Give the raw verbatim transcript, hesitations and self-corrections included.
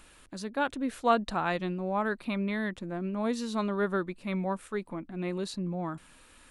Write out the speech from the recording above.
As it got to be flood tide and the water came nearer to them, noises on the river became more frequent, and they listened more.